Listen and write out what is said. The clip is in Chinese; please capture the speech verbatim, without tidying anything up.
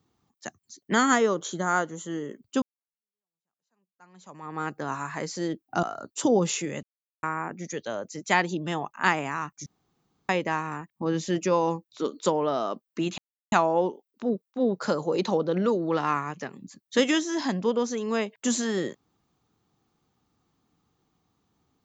这样子。那还有其他的就是就当小妈妈的啊，还是呃辍学啊，就觉得这家里没有爱啊，爱的啊，或者是就走走了别条不不可回头的路啦，这样子。所以就是很多都是因为就是